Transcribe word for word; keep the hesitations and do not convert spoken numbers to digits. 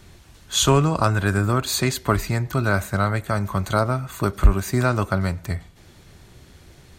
Solo alrededor seis por ciento de la cerámica encontrada fue producida localmente.